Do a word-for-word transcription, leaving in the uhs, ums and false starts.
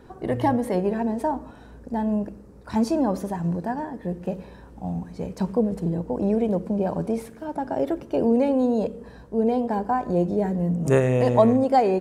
이렇게 하면서 얘기를 하면서 난 관심이 없어서 안 보다가 그렇게 어 이제 적금을 들려고 이율이 높은 게 어디 있을까 하다가 이렇게 은행이 은행가가 얘기하는 네. 언니가 얘기